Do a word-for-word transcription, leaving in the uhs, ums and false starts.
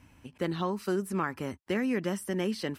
than Whole Foods Market. They're your destination